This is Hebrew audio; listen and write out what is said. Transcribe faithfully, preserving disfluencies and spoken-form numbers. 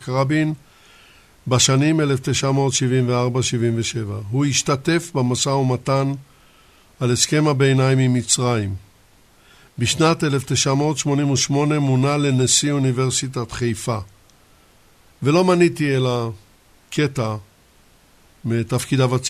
רבין בשנים אלף תשע מאות שבעים וארבע שבעים ושבע. הוא השתתף במשא ומתן על הסכם הביניים עם מצרים. בשנת אלף תשע מאות שמונים ושמונה מונה לנשיא אוניברסיטת חיפה. ולא מניתי אלא קטע מתפקידיו הציבוריים.